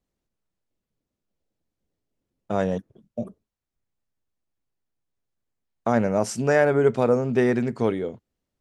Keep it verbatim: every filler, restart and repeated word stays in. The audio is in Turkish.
Aynen. Aynen aslında yani böyle paranın değerini koruyor.